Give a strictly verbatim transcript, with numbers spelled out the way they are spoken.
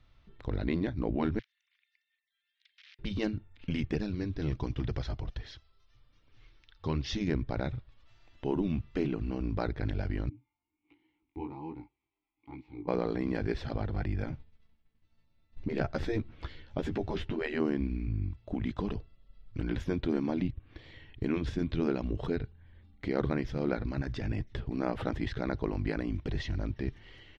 con la niña, no vuelve. Pillan literalmente en el control de pasaportes. Consiguen parar, por un pelo no embarcan el avión. Por ahora han salvado a la niña de esa barbaridad. Mira, hace, hace poco estuve yo en Kulikoro, en el centro de Mali, en un centro de la mujer que ha organizado la hermana Janet, una franciscana colombiana impresionante,